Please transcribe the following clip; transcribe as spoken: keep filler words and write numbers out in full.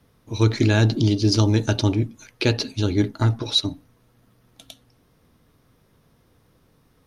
Reculade, il est désormais attendu à quatre virgule un pour cent.